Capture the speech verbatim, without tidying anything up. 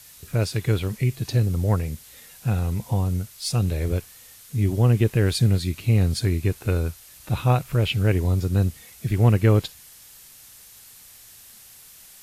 Fest goes from eight to ten in the morning um, on Sunday, but you want to get there as soon as you can so you get the, the hot, fresh, and ready ones. And then if you want to go to